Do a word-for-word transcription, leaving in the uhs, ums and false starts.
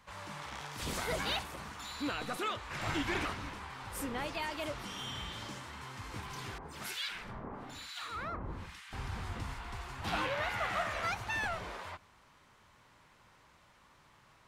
任せろ。いけるか。つないであげる。